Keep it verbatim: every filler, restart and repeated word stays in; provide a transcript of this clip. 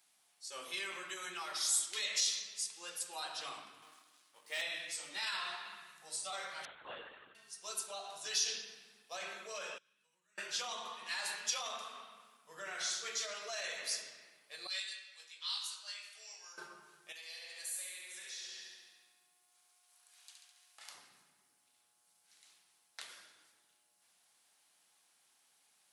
So here we're doing our switch split squat jump. Okay, so now we'll start our split squat position like we would. We're going to jump, and as we jump, we're going to switch our legs and land it with the opposite leg forward and again in the same position.